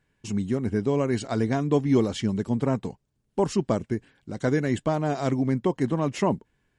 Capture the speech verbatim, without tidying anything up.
millones de dólares alegando violación de contrato. Por su parte, la cadena hispana argumentó que Donald Trump